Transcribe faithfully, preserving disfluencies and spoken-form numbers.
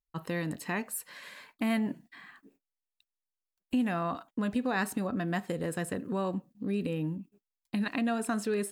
out there in the text. And, you know, when people ask me what my method is, I said, well, reading. And I know it sounds really